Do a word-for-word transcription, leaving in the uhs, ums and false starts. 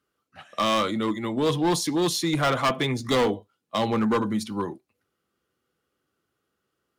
Uh, you know, you know, we'll we'll see we'll see how how things go um, when the rubber meets the road.